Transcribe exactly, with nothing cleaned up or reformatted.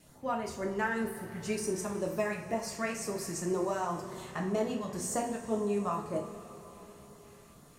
Juan is renowned for producing some of the very best racehorses in the world, and many will descend upon Newmarket.